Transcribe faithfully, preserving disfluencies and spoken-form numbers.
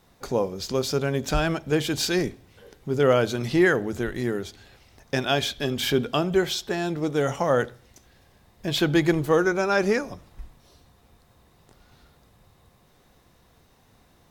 closed, lest at any time they should see with their eyes and hear with their ears, and I sh- and should understand with their heart, and should be converted, and I'd heal them.